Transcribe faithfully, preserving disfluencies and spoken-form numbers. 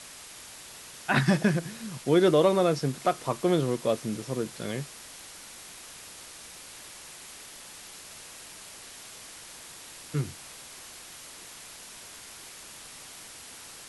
오히려 너랑 나랑 지금 딱 바꾸면 좋을 것 같은데 서로 입장을. 음.